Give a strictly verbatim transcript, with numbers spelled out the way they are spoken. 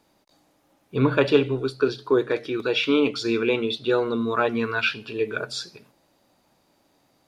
И мы хотели бы высказать кое-какие уточнения к заявлению, сделанному ранее нашей делегацией.